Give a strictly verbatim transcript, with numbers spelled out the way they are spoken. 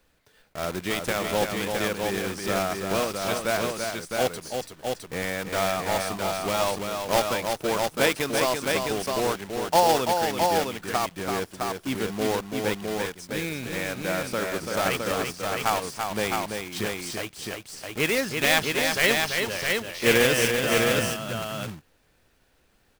Uh, the J-Town's uh, ultimate dip is, uh, well, it's just that, it's just that, ultimate, ultimate, ultimate. And uh, awesome as well, all things pork, bacon, sausage, bacon, pork, all in the creamy dip, topped with even more bacon bits, and uh, served with side of house-made chips. It is National Sandwich Day. It is, it is.